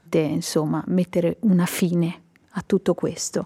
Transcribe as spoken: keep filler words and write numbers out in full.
insomma mettere una fine a tutto questo.